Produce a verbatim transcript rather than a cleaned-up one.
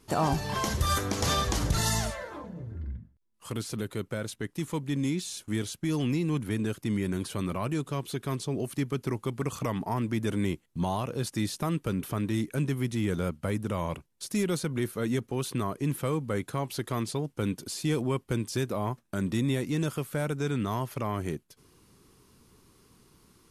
Christelike perspektief op die nuus weerspieël nie noodwendig die menings van Radio Kaapse Kansel of die betrokke programaanbieder nie, maar is die standpunt van die individuele bydraer. Stuur asseblief 'n e-pos na info by kaapsekansel punt co punt za indien jy enige verdere navrae het.